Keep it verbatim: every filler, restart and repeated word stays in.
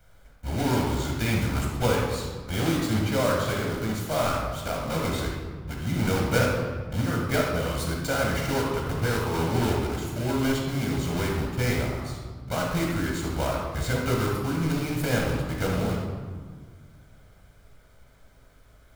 The world is a dangerous place. The elites in charge say everything's fine, stop noticing. But you know better, and your gut knows that time is short to prepare for a world that is four missed meals away from chaos. My Patriot Supply has helped over three million families become one.